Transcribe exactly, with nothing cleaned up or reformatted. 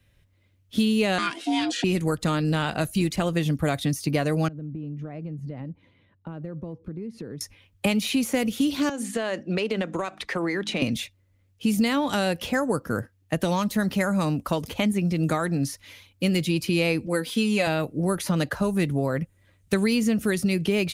He uh, he had worked on uh, a few television productions together, one of them being Dragon's Den. Uh, they're both producers. And she said he has uh, made an abrupt career change. He's now a care worker at the long-term care home called Kensington Gardens in the G T A, where he uh, works on the COVID ward. The reason for his new gig,